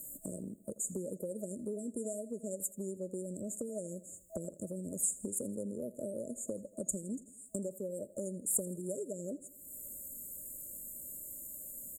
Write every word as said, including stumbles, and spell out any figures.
Um, it should be a great event. We won't be there because we will be in Australia, but everyone else who's in the New York area should attend. And if you're in San Diego,